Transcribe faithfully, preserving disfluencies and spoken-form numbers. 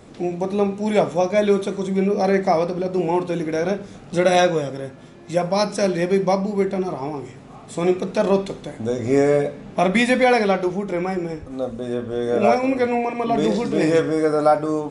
मतलब पूरी अफवाह कह लो कुछ भी। अरे कहावत बोला धुआं उड़ते लिखड़ा करे जड़ा ऐग होया करे, या बात चल रही है भाई बाबू बेटा ना रहावांगे सोनीपत रोज तक है। देखिए और बीजेपी वाले के लाडू फूट रहे माई में, बीजेपी के उनके उम्र में लाडू फूट रहे, बीजेपी के तो लाडू